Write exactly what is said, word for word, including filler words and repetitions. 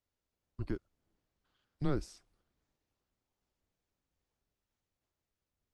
Ok, nice.